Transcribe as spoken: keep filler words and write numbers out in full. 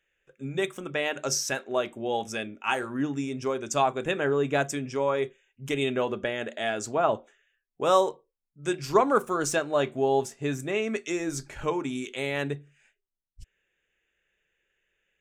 Nick from the band A Scent Like Wolves, and I really enjoyed the talk with him. I really got to enjoy getting to know the band as well. Well, the drummer for A Scent Like Wolves, his name is Cody, and